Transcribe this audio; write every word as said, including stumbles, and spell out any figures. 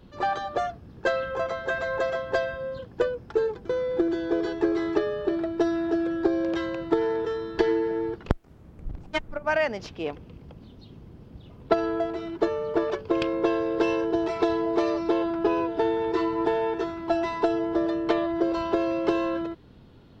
Про варенички.